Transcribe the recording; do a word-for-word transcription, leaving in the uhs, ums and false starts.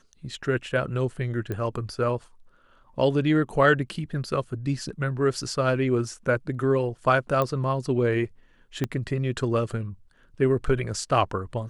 He stretched out no finger to help himself. All that he required to keep himself a decent member of society was that the girl five thousand miles away should continue to love him. They were putting a stopper upon